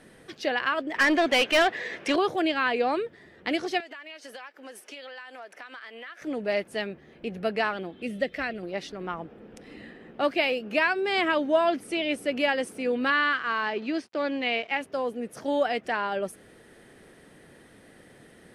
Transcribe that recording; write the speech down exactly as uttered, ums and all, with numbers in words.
של האנדרטייקר, תראו איך הוא נראה היום. אני חושבת, דניאל, שזה רק מזכיר לנו עד כמה אנחנו בעצם התבגרנו, הזדקנו, יש לומר. אוקיי, גם הוורלד סיריס הגיע לסיומה, היוסטון אסטרוס ניצחו את הלוס